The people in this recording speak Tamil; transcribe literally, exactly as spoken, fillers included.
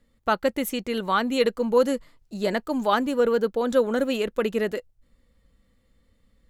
பக்கத்து சீட்டில் வாந்தி எடுக்கும்போது எனக்கும் வாந்தி வருவது போன்ற உணர்வு ஏற்படுகிறது.